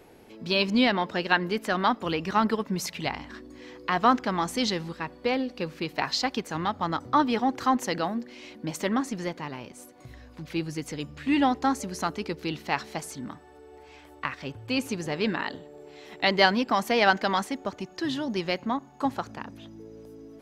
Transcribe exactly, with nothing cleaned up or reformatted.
Bienvenue à mon programme d'étirement pour les grands groupes musculaires. Avant de commencer, je vous rappelle que vous pouvez faire chaque étirement pendant environ trente secondes, mais seulement si vous êtes à l'aise. Vous pouvez vous étirer plus longtemps si vous sentez que vous pouvez le faire facilement. Arrêtez si vous avez mal. Un dernier conseil avant de commencer, portez toujours des vêtements confortables.